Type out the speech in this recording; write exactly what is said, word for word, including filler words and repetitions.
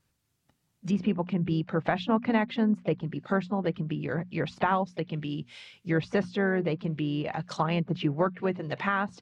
These people can be professional connections. They can be personal. They can be your, your spouse. They can be your sister. They can be a client that you worked with in the past.